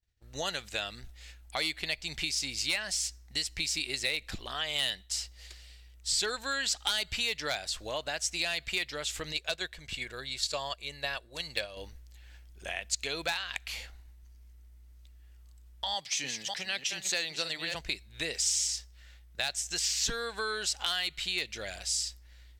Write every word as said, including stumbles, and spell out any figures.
one of them. Are you connecting P Cs? Yes, this P C is a client. Server's I P address. Well, that's the I P address from the other computer you saw in that window. Let's go back. Options, connection settings on the original P C. This, that's the server's I P address.